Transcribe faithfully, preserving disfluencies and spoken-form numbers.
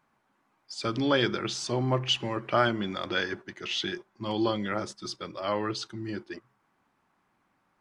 Suddenly there's so much more time in a day because she no longer has to spend hours commuting.